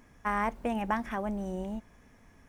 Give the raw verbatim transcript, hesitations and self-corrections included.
เป็นยังไงบ้างคะวันนี้